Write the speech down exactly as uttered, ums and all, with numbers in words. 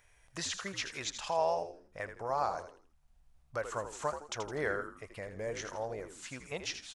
This creature is tall and broad, but from front to rear, it can measure only a few inches.